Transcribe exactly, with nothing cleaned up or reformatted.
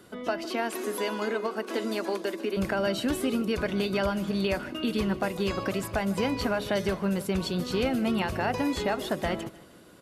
Пакча стызе мырывы хаттельне болдыр перенкала жу сыринбе бірле ялан хиллех. Ирина Паргеева, корреспондент, Чаваш радио хумесем жинче, меня кадын шав шатать.